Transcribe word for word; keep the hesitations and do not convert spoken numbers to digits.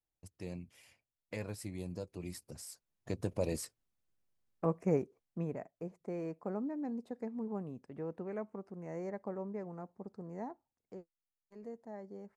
estén eh, recibiendo a turistas. ¿Qué te parece? Ok, mira, este, Colombia me han dicho que es muy bonito. Yo tuve la oportunidad de ir a Colombia en una oportunidad. eh, El detalle